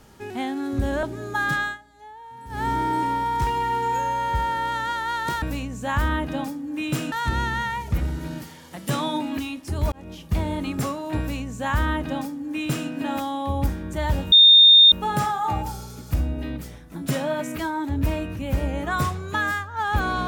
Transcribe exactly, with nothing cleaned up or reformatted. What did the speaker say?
and love my life. I don't need, I don't need to watch any movies. I don't need no telephone. I'm just gonna make it on my